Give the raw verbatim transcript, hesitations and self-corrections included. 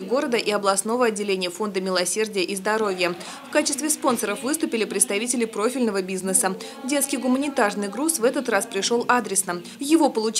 города и областного отделения Фонда милосердия и здоровья. В качестве спонсоров выступили представители профильного бизнеса. Детский гуманитарный груз в этот раз пришел адресно. Его получили